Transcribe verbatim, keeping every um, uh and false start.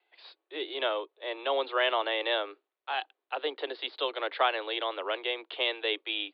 you know, and no one's ran on A and M, I, I think Tennessee's still going to try and lead on the run game. Can they be